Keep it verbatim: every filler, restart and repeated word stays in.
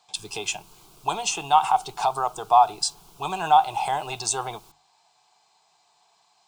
objectification. Women should not have to cover up their bodies. Women are not inherently deserving of